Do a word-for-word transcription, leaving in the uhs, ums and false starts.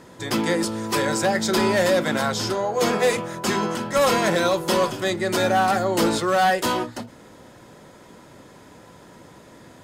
In case there's actually a heaven, I sure would hate to go to hell for thinking that I was right.